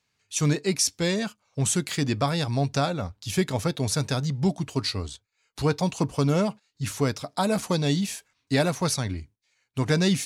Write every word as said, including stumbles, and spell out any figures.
Si on est expert, on se crée des barrières mentales qui fait qu'en fait, on s'interdit beaucoup trop de choses. Pour être entrepreneur, il faut être à la fois naïf et à la fois cinglé. Donc la naïveté,